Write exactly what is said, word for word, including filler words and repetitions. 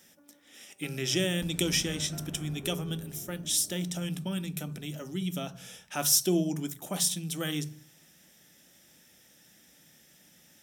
In Niger, negotiations between the government and French state-owned mining company Areva have stalled, with questions raised